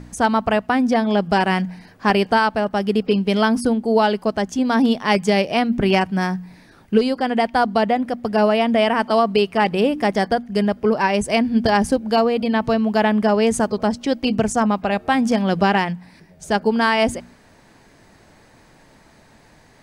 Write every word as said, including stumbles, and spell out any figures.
Sama prepanjang Lebaran, harita apel pagi dipimpin langsung ku Wali Kota Cimahi Ajay M. Priyatna. Luyu kana data Badan Kepegawaian Daerah atau B K D kacatet genep puluh A S N henteu asup gawe dina poe munggaran gawe satu tas cuti bersama prepanjang Lebaran. Sakumna A S N